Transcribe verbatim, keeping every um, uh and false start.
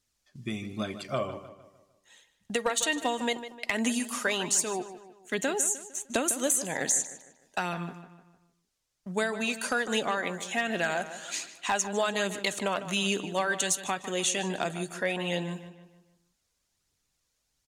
being like, oh. The Russia involvement and the Ukraine. So for those those listeners, um, where we currently are in Canada has one of, if not the largest population of Ukrainian